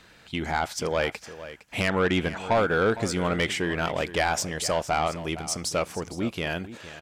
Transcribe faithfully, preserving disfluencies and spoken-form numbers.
you have to like hammer it even harder because you want to make sure you're not like gassing yourself out and leaving some stuff for the weekend.